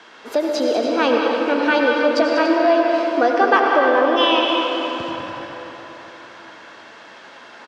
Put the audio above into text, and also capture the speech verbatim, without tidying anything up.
Dân trí ấn hành năm hai nghìn không trăm hai mươi. Mời các bạn cùng lắng nghe.